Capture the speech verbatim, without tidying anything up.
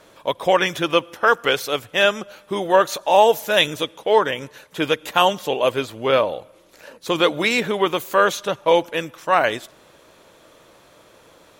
according to the purpose of him who works all things according to the counsel of his will, so that we who were the first to hope in Christ